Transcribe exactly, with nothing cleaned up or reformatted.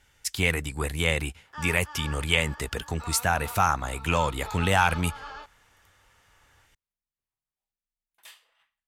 schiere di guerrieri diretti in Oriente per conquistare fama e gloria con le armi,